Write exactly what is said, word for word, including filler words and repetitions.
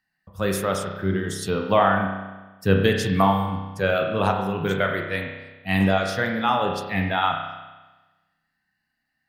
a place for us recruiters to learn, to bitch and moan, to have a little bit of everything, and uh, sharing the knowledge. And uh,